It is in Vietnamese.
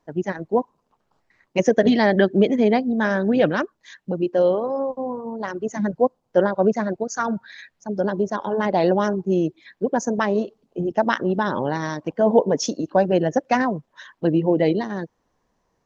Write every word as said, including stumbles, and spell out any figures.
tớ visa Hàn Quốc. Ngày xưa tớ đi là được miễn như thế đấy, nhưng mà nguy hiểm lắm, bởi vì tớ làm visa Hàn Quốc, tớ làm có visa Hàn Quốc xong xong tớ làm visa online Đài Loan, thì lúc ra sân bay ý, thì các bạn ý bảo là cái cơ hội mà chị quay về là rất cao, bởi vì hồi đấy là